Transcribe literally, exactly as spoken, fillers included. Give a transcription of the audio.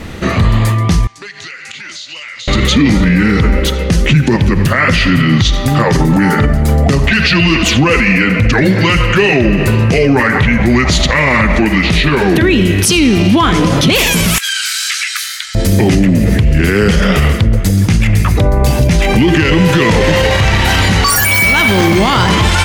Till the end. Keep up the passion is how to win. Now get your lips ready and don't let go. Alright people, it's time for the show. Three, two, one, kiss! Oh yeah. Look at him go. Level one.